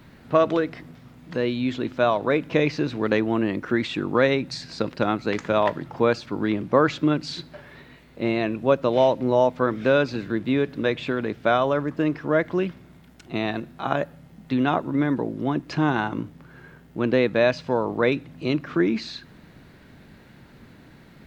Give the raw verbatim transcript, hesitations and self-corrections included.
public. They usually file rate cases where they want to increase your rates. Sometimes they file requests for reimbursements. And what the Lawton Law Firm does is review it to make sure they file everything correctly. And I do not remember one time when they have asked for a rate increase.